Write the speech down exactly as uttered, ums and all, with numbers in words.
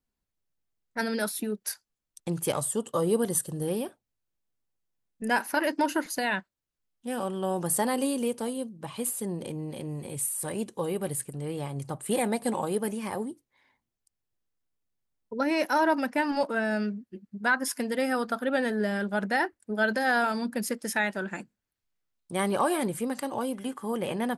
انا من اسيوط. انتي اسيوط قريبة لاسكندرية؟ لا، فرق اتناشر ساعة. يا الله، بس انا ليه ليه طيب بحس ان ان ان الصعيد قريبة لاسكندرية يعني. طب في اماكن قريبة ليها قوي؟ والله اقرب مكان م... آم، بعد اسكندرية هو تقريبا ال- الغردقة الغردقة ممكن ست ساعات ولا حاجة. يعني اه يعني في مكان قريب ليك هو، لان انا